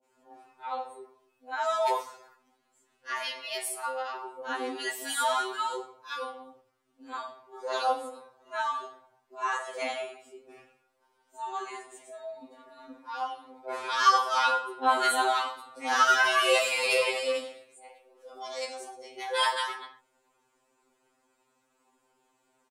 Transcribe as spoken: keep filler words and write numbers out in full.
Não, não. Arremessa lá. Arremessando. Não, não, não, não. Quase, gente. Só uma vez que vocês estão jogando. Alto, alto, alto. Ai! Eu falei, eu acertei.